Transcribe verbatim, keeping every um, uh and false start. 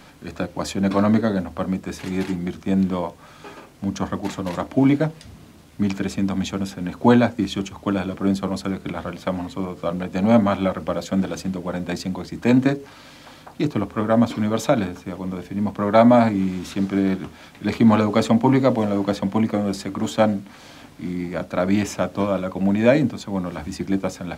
esta ecuación económica que nos permite seguir invirtiendo muchos recursos en obras públicas, mil trescientos millones en escuelas, dieciocho escuelas de la provincia de Buenos Aires que las realizamos nosotros totalmente nuevas, más la reparación de las ciento cuarenta y cinco existentes. Y esto, los programas universales, o sea, cuando definimos programas y siempre elegimos la educación pública, pues en la educación pública donde se cruzan y atraviesa toda la comunidad, y entonces, bueno, las bicicletas en las